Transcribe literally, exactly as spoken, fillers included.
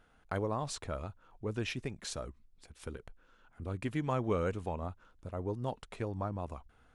"I will ask her whether she thinks so," said Philip, "and I give you my word of honour that I will not kill my mother."